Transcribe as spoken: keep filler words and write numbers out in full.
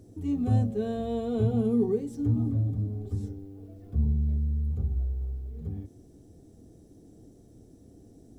The mannerisms